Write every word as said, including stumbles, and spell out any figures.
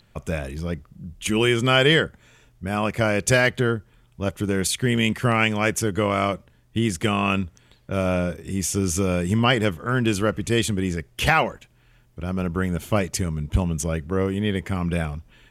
about that. He's like, Julia's not here. Malachi attacked her, left her there screaming, crying, lights go out. He's gone. Uh, he says uh, he might have earned his reputation, but he's a coward. But I'm going to bring the fight to him. And Pillman's like, bro, you need to calm down.